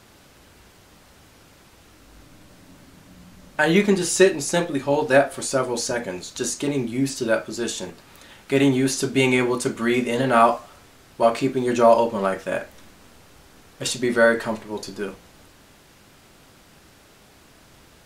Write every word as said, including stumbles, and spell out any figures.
And you can just sit and simply hold that for several seconds, just getting used to that position. Getting used to being able to breathe in and out while keeping your jaw open like that. It should be very comfortable to do.